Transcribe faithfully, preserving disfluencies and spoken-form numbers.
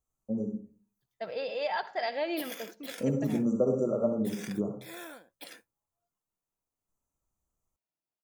طب ايه ايه اكتر اغاني لأم كلثوم انت بتحبها؟ بالنسبه لك ايه الاغاني اللي بتحبيها؟